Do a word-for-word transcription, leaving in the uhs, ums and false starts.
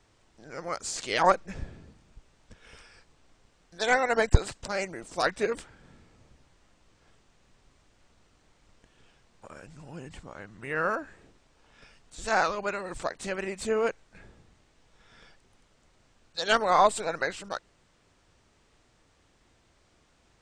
I'm going to scale it. Then I'm going to make this plane reflective. I'm going into my mirror. Just add a little bit of reflectivity to it. Then I'm also going to make sure my